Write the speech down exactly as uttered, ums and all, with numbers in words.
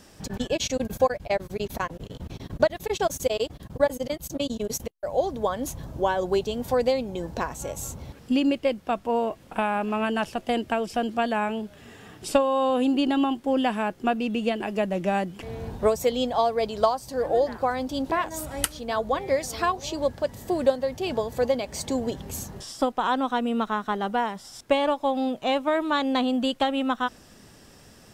to be issued for every family. But officials say residents may use their old ones while waiting for their new passes. Limited pa po, uh, mga nasa ten thousand pa lang. So, hindi naman po lahat mabibigyan agad-agad. Rosaline already lost her old quarantine pass. She now wonders how she will put food on their table for the next two weeks. So, paano kami makakalabas? Pero kung ever man na hindi kami makakalabas,